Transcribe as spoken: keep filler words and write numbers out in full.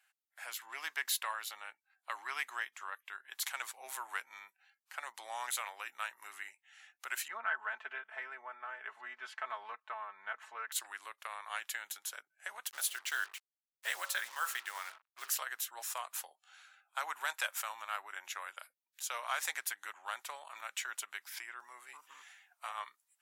has really big stars in it, a really great director. It's kind of overwritten, kind of belongs on a late night movie. But if you and I rented it, Haley, one night, if we just kind of looked on Netflix or we looked on iTunes and said, hey, what's Mister Church? Hey, what's Eddie Murphy doing? It looks like it's real thoughtful. I would rent that film and I would enjoy that. So I think it's a good rental. I'm not sure it's a big theater movie. Mm-hmm. Um,